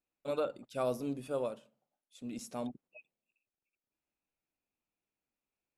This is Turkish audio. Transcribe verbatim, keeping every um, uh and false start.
Sonra da Kazım Büfe var. Şimdi İstanbul.